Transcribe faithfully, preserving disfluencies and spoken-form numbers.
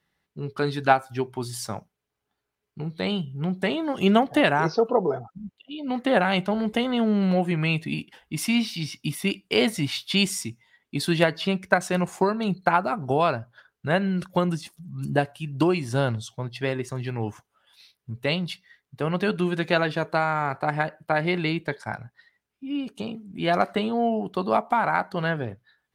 um candidato de oposição. Não tem, não tem e não terá. Esse é o problema. Não, tem, não terá, então não tem nenhum movimento. E, e, se, e se existisse, isso já tinha que estar sendo fomentado agora, né? Quando, daqui dois anos, quando tiver a eleição de novo. Entende? Então eu não tenho dúvida que ela já tá, tá, tá reeleita, cara. E, quem, e ela tem o, todo o aparato, né, velho?